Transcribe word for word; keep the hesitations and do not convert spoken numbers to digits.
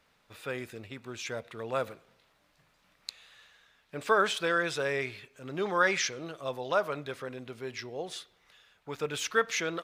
of faith in Hebrews chapter eleven. And first, there is a, an enumeration of eleven different individuals with a description